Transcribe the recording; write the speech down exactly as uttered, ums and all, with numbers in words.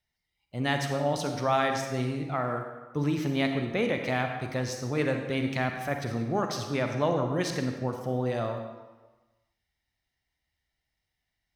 And that's what also drives the our belief in the equity beta cap, because the way that beta cap effectively works is we have lower risk in the portfolio